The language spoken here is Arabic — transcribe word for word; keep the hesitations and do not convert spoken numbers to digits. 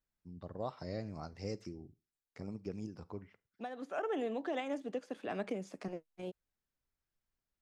بالراحة يعني وعلى الهادي والكلام الجميل ده كله. ما انا بستغرب ان ممكن الاقي ناس بتكسر في الاماكن السكنيه.